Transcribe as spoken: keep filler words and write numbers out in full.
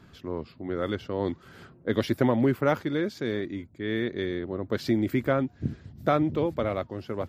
Los humedales son ecosistemas muy frágiles eh, y que eh, bueno, pues significan tanto para la conservación